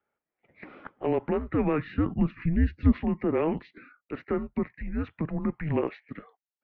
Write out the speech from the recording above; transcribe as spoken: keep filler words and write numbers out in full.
A la planta baixa les finestres laterals estan partides per una pilastra.